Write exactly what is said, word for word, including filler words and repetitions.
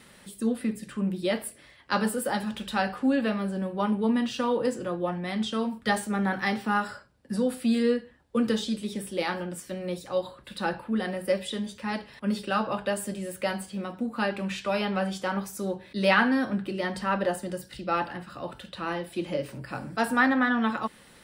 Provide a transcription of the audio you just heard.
Nicht so viel zu tun wie jetzt. Aber es ist einfach total cool, wenn man so eine One-Woman-Show ist oder One-Man-Show, dass man dann einfach so viel Unterschiedliches lernt. Und das finde ich auch total cool an der Selbstständigkeit. Und ich glaube auch, dass so dieses ganze Thema Buchhaltung, Steuern, was ich da noch so lerne und gelernt habe, dass mir das privat einfach auch total viel helfen kann. Was meiner Meinung nach auch